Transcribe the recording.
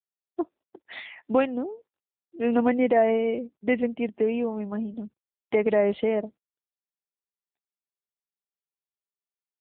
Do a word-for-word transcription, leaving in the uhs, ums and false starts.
Bueno, es una manera de, de sentirte vivo, me imagino, de agradecer.